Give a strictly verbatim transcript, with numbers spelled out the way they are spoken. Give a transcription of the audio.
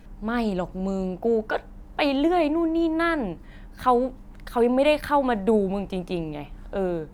ไม่หรอกมึงกูก็ไปเรื่อยนู่นนี่นั่นเขาเขายังไม่ได้เข้ามาดูมึงจริงๆไงเออ